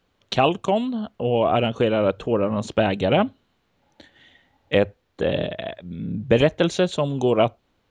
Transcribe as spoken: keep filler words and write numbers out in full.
Calcon och arrangerar Tårarnas bägare. Ett eh, berättelse som går att